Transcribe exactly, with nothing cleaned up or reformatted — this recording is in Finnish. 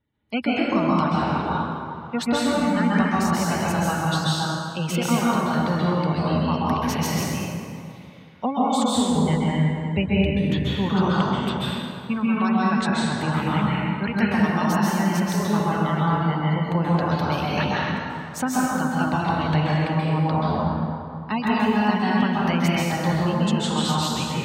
Eikä kukaan tajua. Jos toinen on näin pahassa epätasapainossa, ei se auta, että toinen toimii maltillisesti. Olo on surullinen, pettynyt, turhautunut. Minun on vain hyväksyttävä tilanne. Yritetään olla asiallisen turvallinen nainen, kun pojat ovat meillä. Sanottaa tapahtuneita jälkeen luontoon. Äiti hälyttää niin paljon teistä, että tuon viimeisys huonosti.